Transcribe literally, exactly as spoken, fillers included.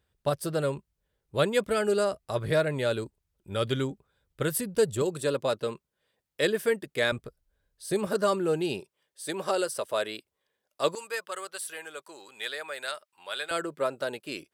పచ్చదనం, వన్యప్రాణుల అభయారణ్యాలు, నదులు, ప్రసిద్ధ జోగ్ జలపాతం, ఎలిఫెంట్ క్యాంప్, సింహధామ్లోని సింహాల సఫారీ, అగుంబే పర్వత శ్రేణులకు నిలయమైన మలెనాడు ప్రాంతానికి